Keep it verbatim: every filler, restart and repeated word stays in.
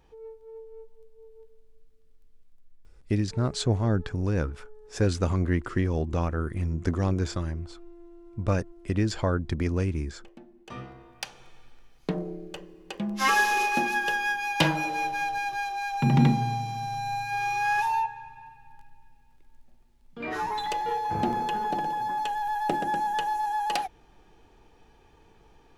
It is not so hard to live, says the hungry Creole daughter in The Grandissimes, but it is hard to be ladies.